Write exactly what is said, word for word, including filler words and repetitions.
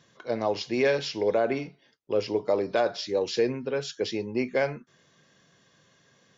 En els dies, l'horari, les localitats i els centres que s'indiquen